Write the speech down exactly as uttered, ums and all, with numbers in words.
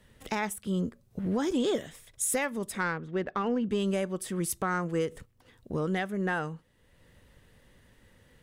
asking, what if, several times, with only being able to respond with, we'll never know.